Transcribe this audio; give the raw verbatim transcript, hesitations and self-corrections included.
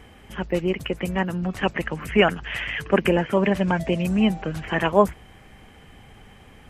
a pedir que tengan mucha precaución, porque las obras de mantenimiento en Zaragoza